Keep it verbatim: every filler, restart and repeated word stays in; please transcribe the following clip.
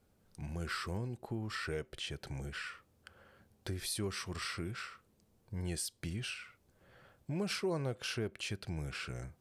Мышонку шепчет мышь: «Ты все шуршишь? Не спишь?» Мышонок шепчет мыши: